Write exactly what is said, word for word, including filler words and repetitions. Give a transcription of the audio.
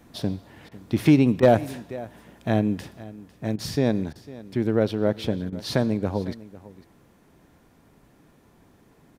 and defeating death and, and sin through the resurrection and sending the Holy Spirit.